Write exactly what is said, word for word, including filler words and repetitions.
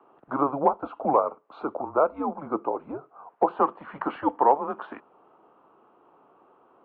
Graduat escolar, secundària obligatòria o certificació prova d'accés?